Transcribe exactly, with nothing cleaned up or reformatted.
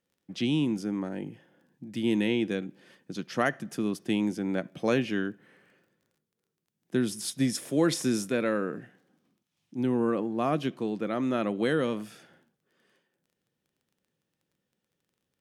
genes in my D N A that is attracted to those things and that pleasure. There's these forces that are neurological that I'm not aware of.